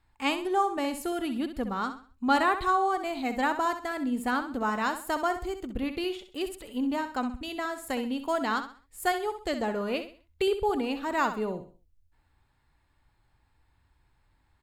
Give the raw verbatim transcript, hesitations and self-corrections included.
Anglo Mysore યુદ્ધમાં મરાઠાઓ અને હૈદરાબાદના નિઝામ દ્વારા સમર્થિત બ્રિટિશ ઈસ્ટ ઇન્ડિયા કંપનીના સૈનિકોના સંયુક્ત દળોએ ટીપુને હરાવ્યો.